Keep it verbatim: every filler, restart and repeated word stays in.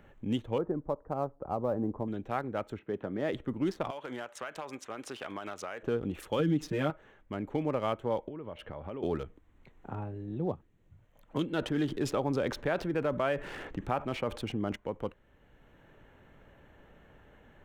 Nicht heute im Podcast, aber in den kommenden Tagen, dazu später mehr. Ich begrüße auch im Jahr zwanzig zwanzig an meiner Seite, und ich freue mich sehr, meinen Co-Moderator Ole Waschkau. Hallo Ole. Hallo. Und natürlich ist auch unser Experte wieder dabei, die Partnerschaft zwischen meinsportpodcast